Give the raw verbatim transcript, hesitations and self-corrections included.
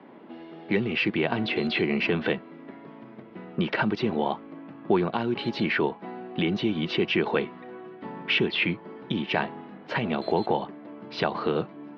人脸识别安全确认身份。你看不见我，我用 I O T 技术连接一切智慧。社区、驿站、菜鸟果果、小何、